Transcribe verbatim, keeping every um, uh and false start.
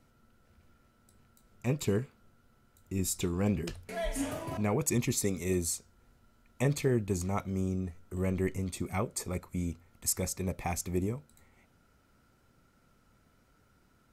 enter is to render. Now what's interesting is enter does not mean render into out like we discussed in a past video.